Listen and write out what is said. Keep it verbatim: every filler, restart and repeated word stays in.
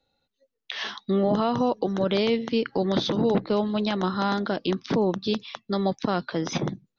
nywuhaho umulevi, umusuhuke w'umunyamahanga, imfubyi n'umupfakazi.